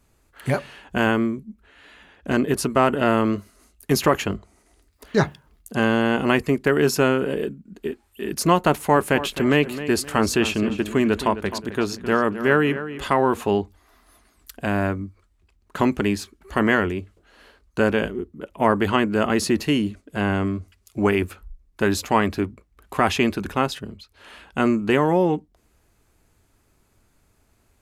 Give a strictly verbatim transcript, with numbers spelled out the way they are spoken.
Yep. Um, and it's about um, instruction. Yeah. Uh, and I think there is a, it, it's not that far-fetched to make, to make this transition, transition between the topics, the topics because, because there are there very, very powerful um, companies primarily that uh, are behind the I C T um, wave that is trying to crash into the classrooms. And they are all